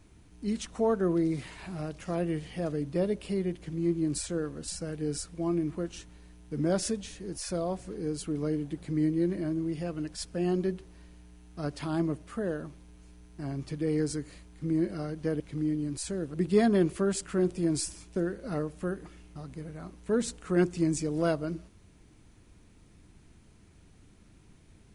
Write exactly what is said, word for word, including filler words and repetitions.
Each quarter we uh, try to have a dedicated communion service, that is one in which the message itself is related to communion, and we have an expanded uh, time of prayer. And today is a commun- uh, dedicated communion service. We begin in First Corinthians, thir- or for, I'll get it out. First Corinthians eleven.